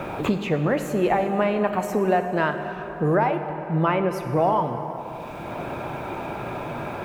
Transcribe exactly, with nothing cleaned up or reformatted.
Teacher Mercy ay may nakasulat na right minus wrong.